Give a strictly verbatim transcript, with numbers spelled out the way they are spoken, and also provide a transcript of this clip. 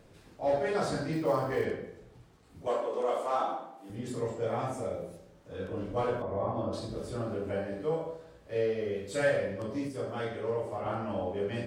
Ho appena sentito anche un quarto d'ora fa il ministro Speranza, eh, con il quale parlavamo della situazione del Veneto, e c'è notizia ormai che loro faranno ovviamente